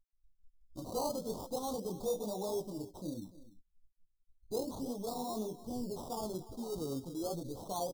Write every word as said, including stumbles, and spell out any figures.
and saw that the stone had been taken away from the tomb. Then she ran and came to Simon Peter and to the other disciple,